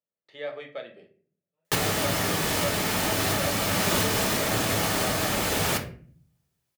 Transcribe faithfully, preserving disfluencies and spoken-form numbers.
ଠିଆ ହୋଇପାରିବେ।